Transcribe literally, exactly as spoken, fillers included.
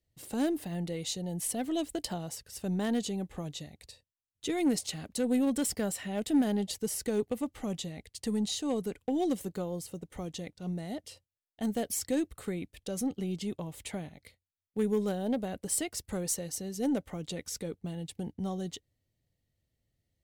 firm foundation and several of the tasks for managing a project. During this chapter, we will discuss how to manage the scope of a project to ensure that all of the goals for the project are met and that scope creep doesn't lead you off track. We will learn about the six processes in the project scope management knowledge